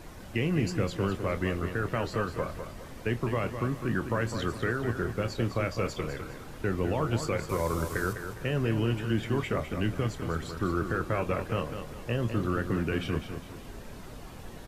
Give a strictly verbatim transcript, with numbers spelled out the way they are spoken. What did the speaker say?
Gain these customers by being RepairPal certified. They provide proof that your prices are fair with their best-in-class estimator. They're the largest site for auto repair, and they will introduce your shop to new customers through repair pal dot com and through the recommendation.